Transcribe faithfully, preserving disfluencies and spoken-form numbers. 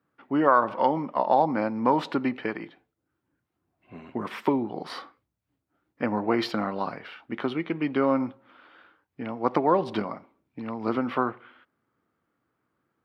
We are of all men most to be pitied. Hmm. We're fools, and we're wasting our life because we could be doing, you know, what the world's doing, you know, living for